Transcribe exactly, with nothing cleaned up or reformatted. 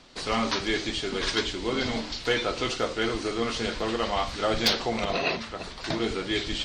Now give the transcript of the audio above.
Strana za dvije tisuće dvadeset treću godinu. Peta točka, prijedlog za donošenje programa građenja komunalne infrastrukture za dvije tisuće